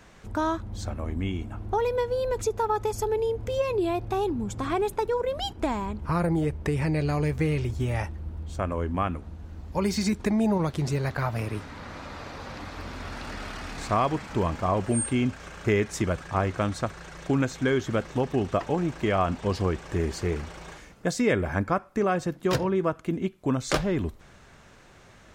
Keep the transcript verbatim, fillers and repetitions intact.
Ka? Sanoi Miina. Olimme viimeksi tavatessamme niin pieniä, että en muista hänestä juuri mitään. Harmi, ettei hänellä ole veljeä, sanoi Manu. Olisi sitten minullakin siellä kaveri. Saavuttuaan kaupunkiin he etsivät aikansa, kunnes löysivät lopulta oikeaan osoitteeseen. Ja siellähän kattilaiset jo olivatkin ikkunassa heilut.